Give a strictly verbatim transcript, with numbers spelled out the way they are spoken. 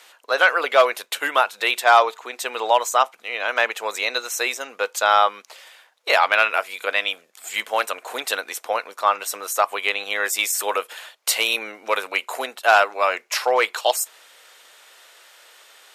They don't really go into too much detail with Quinton with a lot of stuff, but, you know, maybe towards the end of the season. But, um, yeah, I mean, I don't know if you've got any viewpoints on Quinton at this point with kind of some of the stuff we're getting here as his sort of team, what is it, we, Quint, uh, well, Troy Cost.